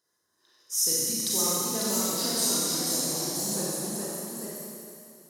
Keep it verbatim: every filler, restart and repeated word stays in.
Cette victoire,